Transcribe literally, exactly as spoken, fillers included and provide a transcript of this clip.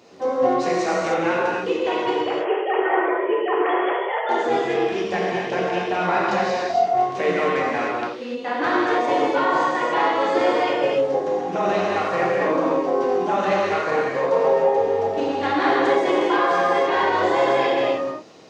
Sensacional. Quita, quita, quita manchas. Fenomenal. Quita manchas en pasta, caldos de reggae. No deja hacerlo, no deja hacerlo. Quita manchas en pasta, caldos de reggae.